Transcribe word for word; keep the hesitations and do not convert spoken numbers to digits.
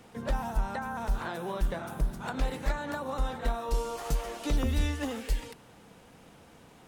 I wonder, Americana wonder, oh, can you reason?